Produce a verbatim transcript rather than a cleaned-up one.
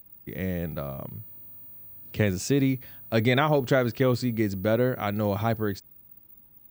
and um, Kansas City. Again, I hope Travis Kelce gets better. I know a hyper